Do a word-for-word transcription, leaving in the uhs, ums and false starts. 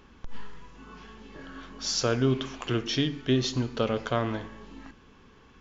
салют включи песню тараканы